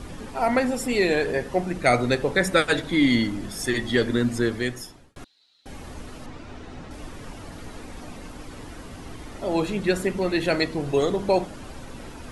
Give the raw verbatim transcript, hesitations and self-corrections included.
Ah, mas assim, é, é complicado, né? Qualquer cidade que cedia grandes eventos. Ah, hoje em dia, sem planejamento urbano, qualquer